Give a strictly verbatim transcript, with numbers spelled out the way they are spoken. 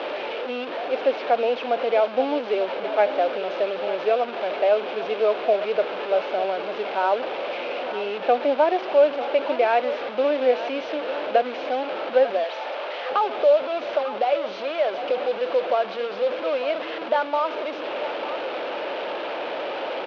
e especificamente o material do museu do quartel, que nós temos um museu lá no quartel, inclusive eu convido a população a visitá-lo. E, então tem várias coisas peculiares do exercício da missão do Exército. Ao todo, são dez dias que o público pode usufruir da mostra